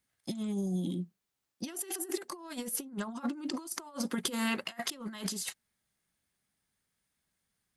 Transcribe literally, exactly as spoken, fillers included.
E, e eu sei fazer tricô, e assim, é um hobby muito gostoso, porque é, é aquilo, né, de